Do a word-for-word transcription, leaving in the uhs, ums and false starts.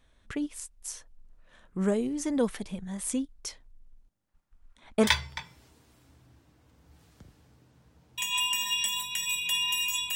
priests, rose and offered him a seat. In